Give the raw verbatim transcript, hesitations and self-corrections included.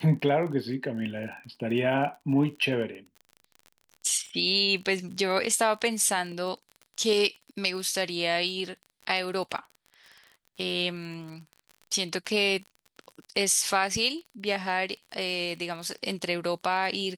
Claro que sí, Camila, estaría muy chévere. Sí, pues yo estaba pensando que me gustaría ir a Europa. Em, Siento que es fácil viajar, eh, digamos, entre Europa, ir